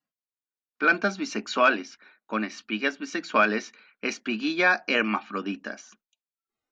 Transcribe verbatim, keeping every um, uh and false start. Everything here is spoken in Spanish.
Plantas bisexuales, con espigas bisexuales, espiguilla hermafroditas.